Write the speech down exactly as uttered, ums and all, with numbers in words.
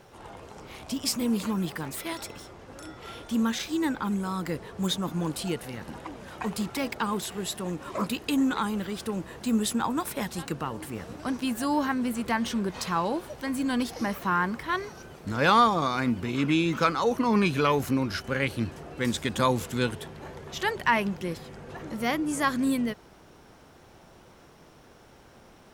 Die ist nämlich noch nicht ganz fertig. Die Maschinenanlage muss noch montiert werden. Und die Deckausrüstung und die Inneneinrichtung, die müssen auch noch fertig gebaut werden. Und wieso haben wir sie dann schon getauft, wenn sie noch nicht mal fahren kann? Naja, ein Baby kann auch noch nicht laufen und sprechen, wenn es getauft wird. Stimmt eigentlich. Werden die Sachen hier in der